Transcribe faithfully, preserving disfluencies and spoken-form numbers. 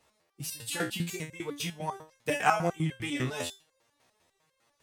He said, church, you can't be what you want, that I want you to be unless